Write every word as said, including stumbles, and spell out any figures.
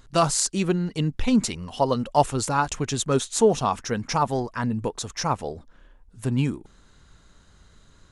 Thus, even in painting, Holland offers that which is most sought after in travel and in books of travel, the new.